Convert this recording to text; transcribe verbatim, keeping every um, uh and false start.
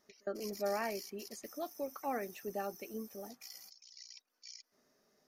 Detailed in variety as a clockwork orange without the intellect.